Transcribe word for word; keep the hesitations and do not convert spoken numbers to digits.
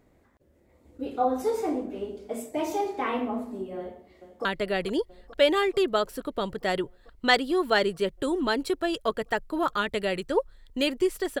We also celebrate a special time of the year. ఆటగాడిని penalty బాక్సుకు పంపుతారు మరియు వారి జట్టు మంచుపై ఒక తక్కువ ఆటగాడితో నిర్దిష్ట